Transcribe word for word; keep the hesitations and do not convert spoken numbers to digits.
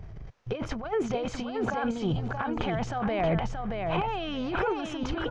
It's Wednesday, so you got me. I'm Carousel Baird. Hey, you can listen to me